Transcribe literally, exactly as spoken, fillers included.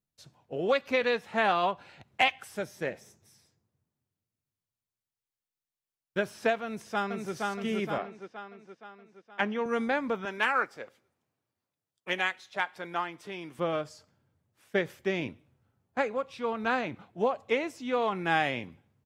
wicked as hell, exorcists. The seven sons of Sceva. And you'll remember the narrative in Acts chapter nineteen, verse fifteen. Hey, what's your name? What is your name?